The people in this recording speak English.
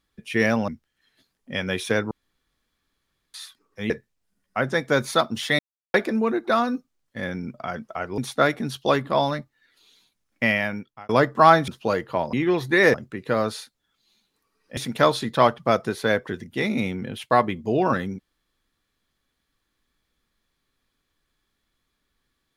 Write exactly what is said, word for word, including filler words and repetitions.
jail, and, and they said, I think that's something Shane Steichen would have done. And I, I like Steichen's play calling, and I like Brian's play calling. Eagles did, because Jason Kelsey talked about this after the game. It was probably boring.